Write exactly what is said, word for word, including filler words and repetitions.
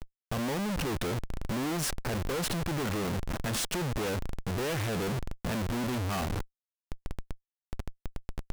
A moment later, Louise had burst into the room and stood there, bareheaded and breathing hard.